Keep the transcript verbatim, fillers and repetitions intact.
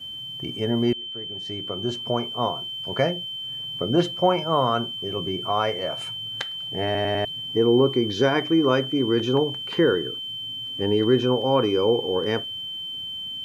the intermediate frequency from this point on, okay? From this point on, it'll be I F. And it'll look exactly like the original carrier and the original audio or amp